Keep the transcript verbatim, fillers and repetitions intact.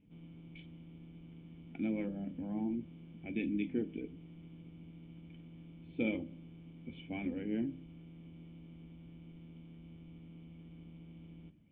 I know I went wrong. I didn't decrypt it. So, let's find it right here.